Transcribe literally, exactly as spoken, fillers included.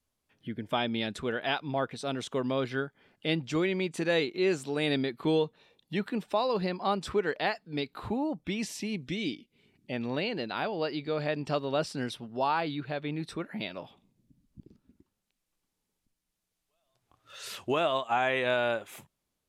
You can find me on Twitter at Marcus underscore Mosier. And joining me today is Landon McCool. You can follow him on Twitter at McCoolBCB. And Landon, I will let you go ahead and tell the listeners why you have a new Twitter handle. Well, I uh, f-